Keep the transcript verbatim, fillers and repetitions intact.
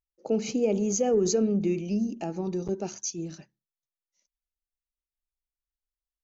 Confie Alisa aux hommes de Lee avant de repartir.